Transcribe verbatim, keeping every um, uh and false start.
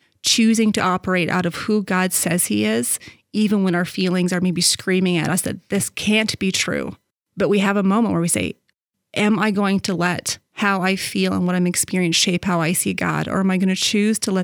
choosing to operate out of who God says he is, even when our feelings are maybe screaming at us that this can't be true. But we have a moment where we say, am I going to let how I feel and what I'm experiencing shape how I see God? Or am I going to choose to let